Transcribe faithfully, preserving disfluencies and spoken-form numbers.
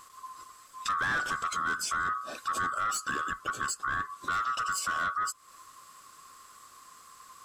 Die Wahlkapitulation davon ausgehend betest war, lautete das Verhältnis